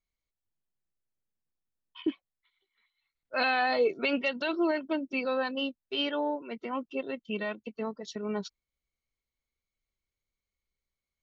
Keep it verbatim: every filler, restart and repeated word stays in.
Ay, me encantó jugar contigo, Dani, pero me tengo que retirar, que tengo que hacer unas